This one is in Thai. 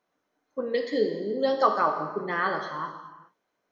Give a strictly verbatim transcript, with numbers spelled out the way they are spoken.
คุณนึกถึงเรื่องเก่าๆของคุณน้าเหรอคะ